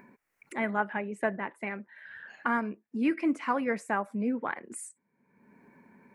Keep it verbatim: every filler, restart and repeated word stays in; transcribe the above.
I love how you said that, Sam. Um, you can tell yourself new ones.